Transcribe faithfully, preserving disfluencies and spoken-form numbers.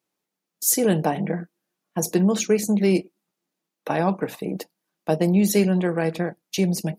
Seelenbinder has been most recently biographied by the New Zealander writer James Mc